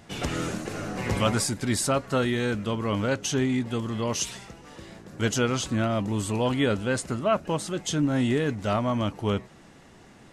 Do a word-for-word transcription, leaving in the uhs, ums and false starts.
dvadeset tri sata je, dobro vam veče i dobrodošli. Večerašnja bluzologija dvesta dva posvećena je damama koje